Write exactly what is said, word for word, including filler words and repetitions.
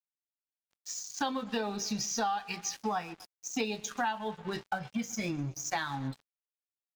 Some of those who saw its flight say it traveled with a hissing sound.